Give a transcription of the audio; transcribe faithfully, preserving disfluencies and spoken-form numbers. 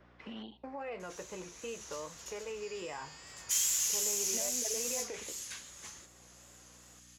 Sí. Bueno, te felicito. Qué alegría. Qué alegría. No, qué alegría que